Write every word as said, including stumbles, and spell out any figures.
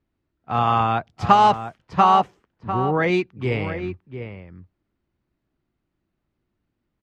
Uh, tough, uh, tough, tough, great game. Great game.